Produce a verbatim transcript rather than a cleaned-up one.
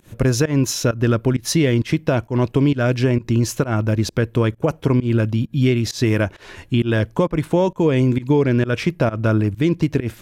presenza della polizia in città con ottomila agenti in strada rispetto ai quattromila di ieri sera. Il coprifuoco è in vigore nella città dalle ventitré